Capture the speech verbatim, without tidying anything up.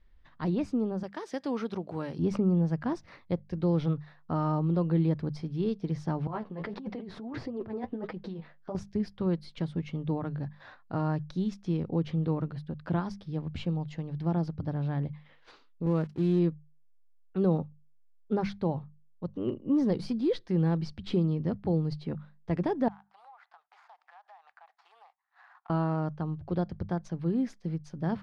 А если не на заказ, это уже другое. Если не на заказ, это ты должен э, много лет вот сидеть, рисовать, на какие-то ресурсы, непонятно на какие. Холсты стоят сейчас очень дорого, э, кисти очень дорого стоят, краски, я вообще молчу, они в два раза подорожали. Вот, и, ну, на что? Вот, не знаю, сидишь ты на обеспечении, да, полностью, тогда да, ты можешь там писать годами картины, а, там куда-то пытаться выставиться, да,